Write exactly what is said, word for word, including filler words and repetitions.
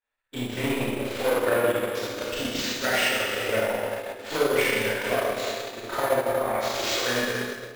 He gained the four guardians of the peace fresh out of the hell, flourishing their clubs, and calling upon us to surrender.